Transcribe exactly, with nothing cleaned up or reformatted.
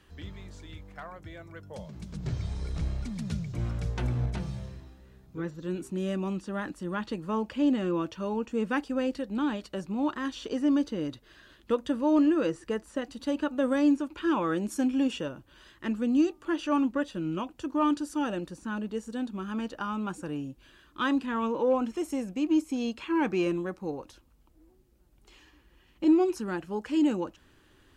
B B C Caribbean Report. Residents near Montserrat's erratic volcano are told to evacuate at night as more ash is emitted. Doctor Vaughan Lewis gets set to take up the reins of power in Saint Lucia, and renewed pressure on Britain not to grant asylum to Saudi dissident Mohammed al-Masri. I'm Carol Orr and this is B B C Caribbean Report. In Montserrat, volcano watch.